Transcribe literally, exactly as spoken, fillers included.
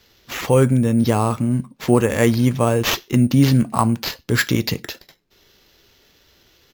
folgenden Jahren wurde er jeweils in diesem Amt bestätigt.